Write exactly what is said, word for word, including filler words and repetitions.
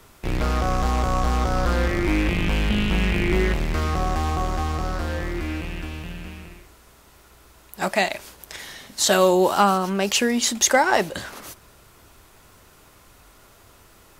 Okay, so um, make sure you subscribe.